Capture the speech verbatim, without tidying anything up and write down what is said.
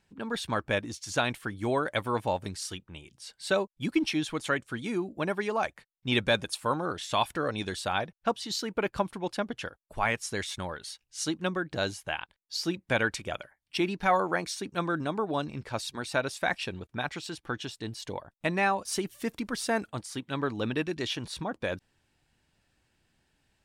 Number Smart Bed is designed for your ever-evolving sleep needs, so you can choose what's right for you whenever you like. Need a bed that's firmer or softer on either side? Helps you sleep at a comfortable temperature, quiets their snores. Sleep Number does that. Sleep better together. J D Power ranks Sleep Number number one in customer satisfaction with mattresses purchased in-store. And now, save fifty percent on Sleep Number limited edition smart beds.